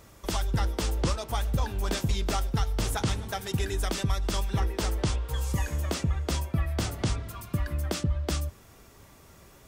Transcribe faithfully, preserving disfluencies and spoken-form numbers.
Fat cat, run up and down when you feel black cat. It's a hand that me gillies and me magnum lock.